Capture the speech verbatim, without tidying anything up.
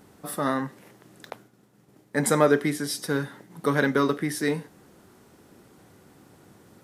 Um, and some other pieces to go ahead and build a P C.